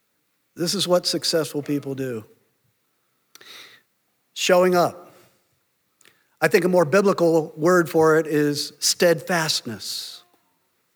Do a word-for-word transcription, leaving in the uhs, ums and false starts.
This is what successful people do. Showing up. I think a more biblical word for it is steadfastness.